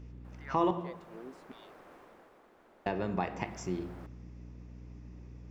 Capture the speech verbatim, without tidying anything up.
how long eleven by taxi